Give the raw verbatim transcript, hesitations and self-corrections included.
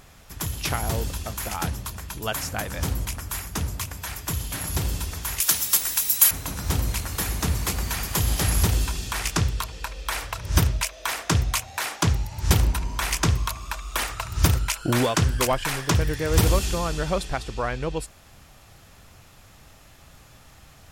child of God. Let's dive in. Welcome to the Washington Defender Daily Devotional. I'm your host, Pastor Brian Nobles.